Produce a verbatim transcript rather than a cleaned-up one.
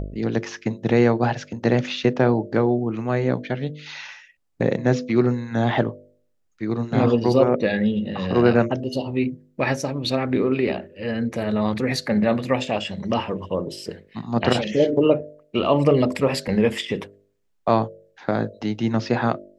يقول لك اسكندرية وبحر اسكندرية في الشتاء والجو والمية ومش عارف ايه. آه، الناس بيقولوا انها حلوة، بيقولوا ما انها خروجة، بالظبط يعني. خروجة آه، جامدة. حد صاحبي واحد صاحبي بصراحة بيقول لي آه، انت لو هتروح اسكندرية ما تروحش عشان بحر خالص. ما عشان كده تروحش. بقول لك الافضل انك تروح اسكندرية في الشتاء. اه، فدي دي نصيحة